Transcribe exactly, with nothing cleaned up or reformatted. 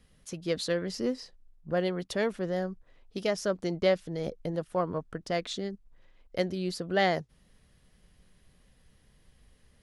to give services, but in return for them, he got something definite in the form of protection and the use of land.